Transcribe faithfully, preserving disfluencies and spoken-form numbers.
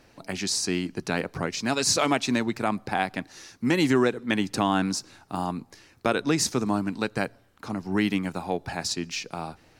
as you see the day approaching. Now, there's so much in there we could unpack, and many of you read it many times, um, but at least for the moment, let that kind of reading of the whole passage uh,